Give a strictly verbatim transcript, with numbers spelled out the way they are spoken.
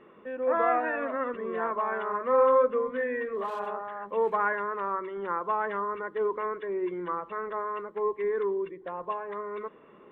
Baiana, minha baiana, do Vila. Ô baiana, minha baiana, que eu cantei em Maçangana, coqueiro de Itabaiana.